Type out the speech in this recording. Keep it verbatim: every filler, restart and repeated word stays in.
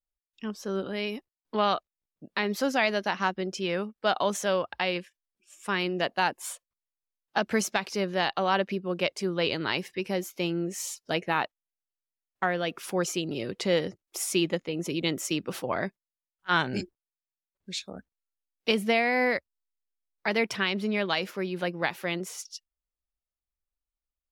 Absolutely. Well, I'm so sorry that that happened to you, but also I find that that's a perspective that a lot of people get too late in life because things like that are like forcing you to see the things that you didn't see before. Um, For sure. Is there, are there times in your life where you've like referenced